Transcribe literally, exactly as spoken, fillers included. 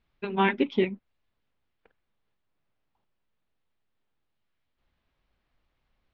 vardı ki.